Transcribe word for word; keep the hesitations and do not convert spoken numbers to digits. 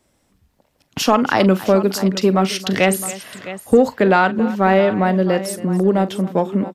schon eine Folge zum Thema Stress hochgeladen, weil meine letzten Monate und Wochen